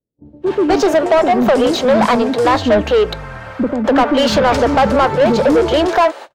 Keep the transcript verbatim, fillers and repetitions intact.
which is important for regional and international trade. The completion of the Padma Bridge is a dream come